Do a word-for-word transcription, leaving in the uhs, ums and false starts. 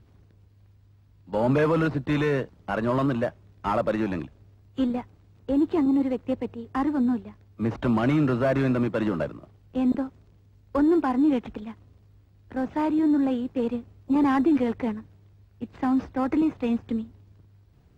ബോംബെ പോലൊരു സിറ്റിയില് അറിഞ്ഞോളന്നില്ല, ആളെ പരിചയമില്ലെങ്കിൽ. ഇല്ല, എനിക്ക് അങ്ങനെ ഒരു വ്യക്തിയെ പറ്റി അറിവൊന്നുമില്ല. മിസ്റ്റർ മണിയും റൊസാരിയോയും തമ്മിൽ പരിചയം ഉണ്ടായിരുന്നു? എന്തോ ഒന്നും പറഞ്ഞു കേട്ടിട്ടില്ല. റൊസാരിയോ എന്നുള്ള ഈ പേര് ഞാൻ ആദ്യം കേൾക്കുകയാണ്. It sounds totally strange to me.